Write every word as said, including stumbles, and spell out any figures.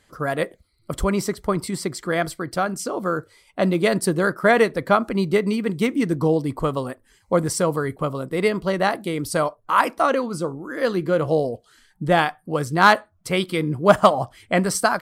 credit of twenty-six point two six grams per ton silver. And again, to their credit, the company didn't even give you the gold equivalent or the silver equivalent. They didn't play that game. So I thought it was a really good hole that was not taken well, and the stock